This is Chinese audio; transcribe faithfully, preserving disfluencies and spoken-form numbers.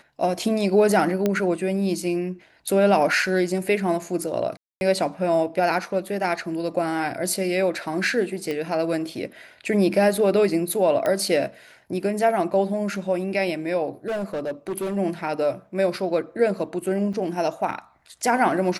呃，听你给我讲这个故事，我觉得你已经作为老师已经非常的负责了。那个小朋友表达出了最大程度的关爱，而且也有尝试去解决他的问题。就是你该做的都已经做了，而且你跟家长沟通的时候，应该也没有任何的不尊重他的，没有说过任何不尊重他的话。家长这么说，